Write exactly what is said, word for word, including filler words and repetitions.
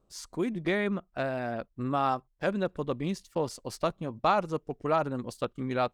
Squid Game e, ma pewne podobieństwo z ostatnio bardzo popularnym ostatnimi laty